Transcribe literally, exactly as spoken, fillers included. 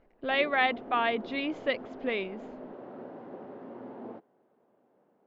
Play Red by G six, please.